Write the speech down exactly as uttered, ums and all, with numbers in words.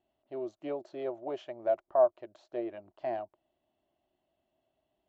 He was guilty of wishing that Park had stayed in camp.